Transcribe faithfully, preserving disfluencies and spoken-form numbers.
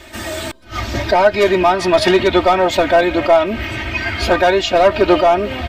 कहा कि यदि मांस मछली की दुकान और सरकारी दुकान सरकारी शराब की दुकान